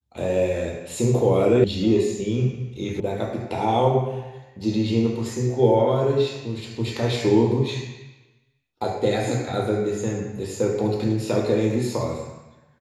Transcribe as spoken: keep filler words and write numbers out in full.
é, cinco horas dia, assim, e da capital, dirigindo por cinco horas com os, com os cachorros até essa casa, desse, desse ponto inicial que era em Viçosa.